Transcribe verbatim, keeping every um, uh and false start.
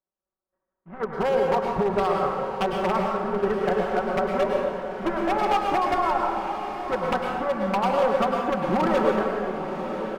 ये वो वक्त होगा अल्लाह के भाइयों, ये वो वक्त होगा कि बच्चे मारे गम से भूरे हो जाएंगे।